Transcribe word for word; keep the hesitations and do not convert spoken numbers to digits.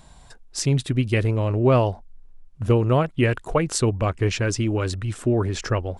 seems to be getting on well, though not yet quite so buckish as he was before his trouble.